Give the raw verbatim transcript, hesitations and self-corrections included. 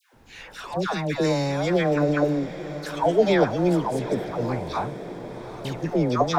เขาเขาตายไปแล้ว ยังไงมัน ยังไงมัน เขาก็ยังมีหวังให้มีความสุขใหม่ ๆ นะ ในทุกปีบ้าง